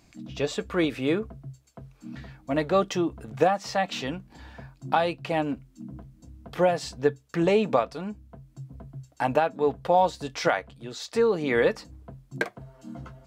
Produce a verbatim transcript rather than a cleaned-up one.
just a preview. When I go to that section, I can press the play button and that will pause the track. You'll still hear it.